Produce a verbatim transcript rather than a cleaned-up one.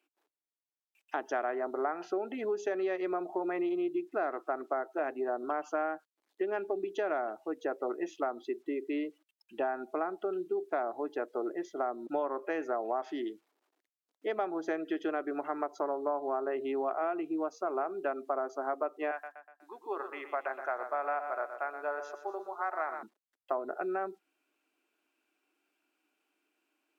Acara yang berlangsung di Husainiyah Imam Khomeini ini digelar tanpa kehadiran massa dengan pembicara Hujjatul Islam Siddiqi dan pelantun duka Hujjatul Islam Morteza Wafi. Imam Husain cucu Nabi Muhammad Shallallahu Alaihi Wasallam dan para sahabatnya gugur di padang Karbala pada tanggal sepuluh Muharram tahun enam